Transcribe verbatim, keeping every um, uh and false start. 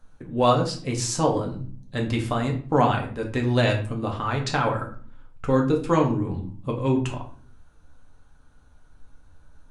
It was a sullen and defiant bride that they led from the high tower toward the throne room of Otah.